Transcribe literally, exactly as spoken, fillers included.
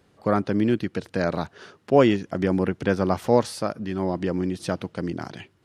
quaranta minuti per terra, poi abbiamo ripreso la forza, di nuovo abbiamo iniziato a camminare.